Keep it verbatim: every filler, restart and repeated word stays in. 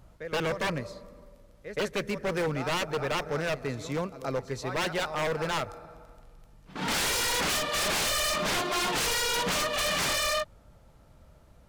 Pelotones. Este tipo de unidad deberá poner atención a lo que se vaya a ordenar.